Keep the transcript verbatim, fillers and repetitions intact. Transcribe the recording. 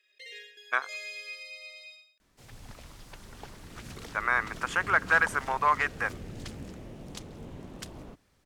تمام، انت شكلك دارس الموضوع جدا.